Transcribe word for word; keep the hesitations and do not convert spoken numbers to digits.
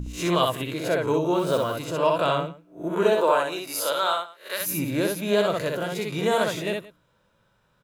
पश्चीम आफ्रिकेच्या डोगोन जमातीच्या लोकांक उगड्या दोळ्यांनी दिसना त्या सिरियस बी ह्या नखेत्रांचें गिन्यान आशिल्लें.